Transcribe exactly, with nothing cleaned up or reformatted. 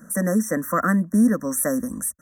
destination for unbeatable savings.